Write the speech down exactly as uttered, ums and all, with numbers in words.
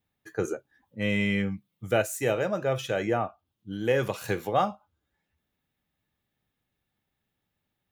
כזה. וה-סי אר אם אגב שהיה לב החברה,